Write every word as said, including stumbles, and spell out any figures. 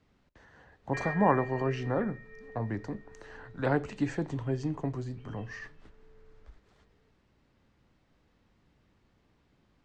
Contrairement à leur original, en béton, la réplique est faite d'une résine composite blanche.